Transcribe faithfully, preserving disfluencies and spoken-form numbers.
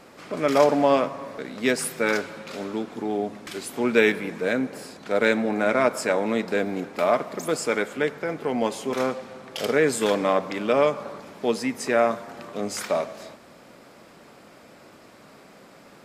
Până la urmă, este un lucru destul de evident că remunerația unui demnitar trebuie să reflecte într-o măsură rezonabilă poziția în stat.